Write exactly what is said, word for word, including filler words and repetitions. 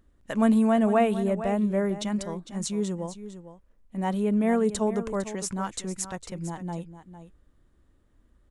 that when he went away he had been very gentle, as usual, and that he had merely told the portress not to expect him that night.